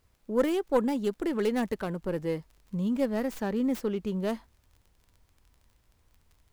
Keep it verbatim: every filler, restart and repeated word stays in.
ஒரே பொண்ண எப்படி வெளிநாட்டுக்கு அனுப்புறது? நீங்க வேற சரின்னு சொல்லிட்டீங்க.